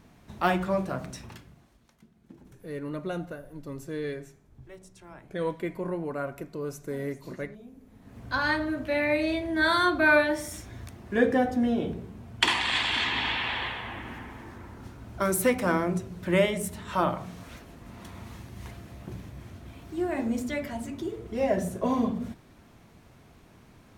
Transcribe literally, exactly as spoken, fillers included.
Eye contact. En una planta, entonces Let's try. Tengo que corroborar que todo esté correcto. I'm very nervous. Look at me. On second, praised her. You are Mister Kazuki? Yes. Oh.